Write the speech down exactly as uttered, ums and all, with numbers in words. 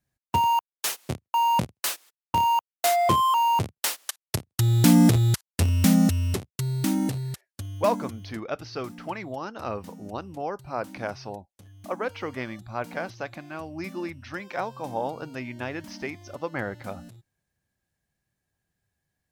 Welcome to episode twenty-one of One More Podcastle, a retro gaming podcast that can now legally drink alcohol in the United States of America.